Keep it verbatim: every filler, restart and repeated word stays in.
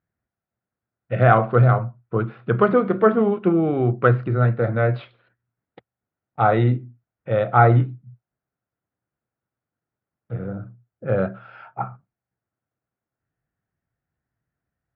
É real, foi real. Foi. Depois tu, depois tu, tu pesquisa na internet, aí, é, aí, é, é,